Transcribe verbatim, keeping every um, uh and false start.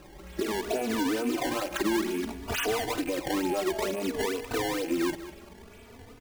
Estamos vivendo uma crise forte da comunidade econômica europeia.